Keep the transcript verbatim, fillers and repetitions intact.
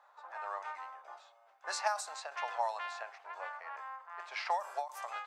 and their own opinions. This house in Central Harlem is centrally located. It's a short walk from the